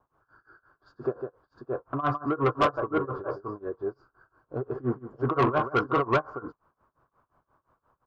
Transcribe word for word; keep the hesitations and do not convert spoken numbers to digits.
just to get, get to get a nice little effect, a little effect on the edges. If you've got a reference, got a reference.